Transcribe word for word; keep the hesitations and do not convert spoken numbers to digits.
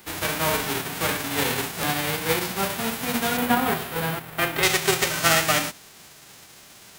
I've known you for twenty years. I raised about twenty-three million dollars for them. I'm David Guggenheim. I'm